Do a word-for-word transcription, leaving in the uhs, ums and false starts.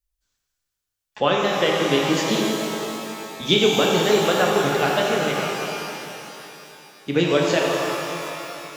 point I trying to make is कि ये जो मन है ना, ये मन आपको भटकाता क्यों रहेगा कि भाई व्हाट्सएप